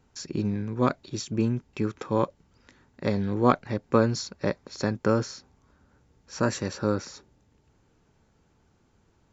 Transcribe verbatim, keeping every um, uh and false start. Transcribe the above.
in what is being tutored and what happens at centres such as hers